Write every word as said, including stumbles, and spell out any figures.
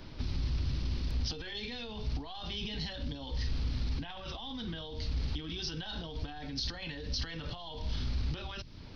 So there you go, raw vegan hemp milk. Now with almond milk, you would use a nut milk bag and strain it, strain the pulp, but with